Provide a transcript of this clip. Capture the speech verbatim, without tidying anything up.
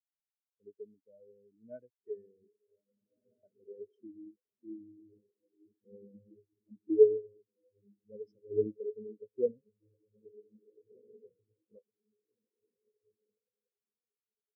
Politécnica de Linares, que hace su, su eh, amplio de desarrollo en telecomunicaciones.